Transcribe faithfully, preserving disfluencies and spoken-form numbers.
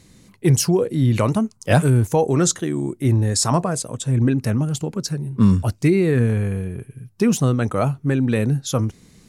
en tur i London ja. øh, for at underskrive en øh, samarbejdsaftale mellem Danmark og Storbritannien. Mm. Og det, øh, det er jo sådan noget, man gør mellem lande, som